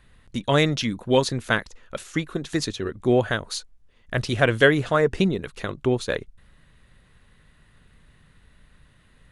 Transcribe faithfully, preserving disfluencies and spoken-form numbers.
The Iron Duke was in fact a frequent visitor at Gore House, and he had a very high opinion of Count d'Orsay.